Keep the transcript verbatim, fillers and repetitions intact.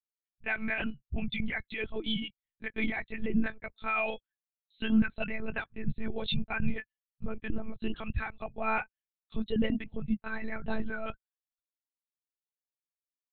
ดังนั้นผมจึงอยากเจอเขาอีกและก็อยากจะเล่นหนังกับเขาซึ่งนักแสดงระดับเดนเซลวอชิงตันเนี่ยมันก็นำมาซึ่งคำถามครับว่าเขาจะเล่นเป็นคนที่ตายแล้วได้เหรอ